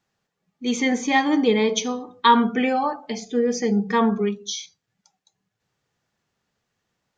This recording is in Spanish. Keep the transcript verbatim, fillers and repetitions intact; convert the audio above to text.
Licenciado en Derecho, amplió estudios en Cambridge.